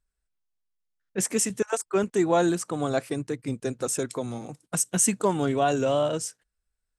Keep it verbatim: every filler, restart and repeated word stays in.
Es que si te das cuenta, igual es como la gente que intenta hacer como, as- así como igual Us.